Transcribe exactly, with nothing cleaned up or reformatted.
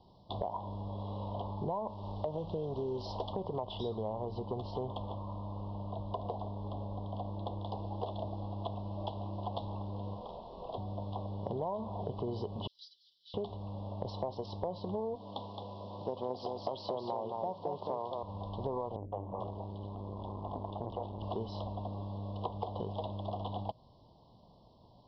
Yeah. Now everything is pretty much linear, as you can see. And now it is just to finish it as fast as possible. That was also my pathway for the water temple. Okay, please take.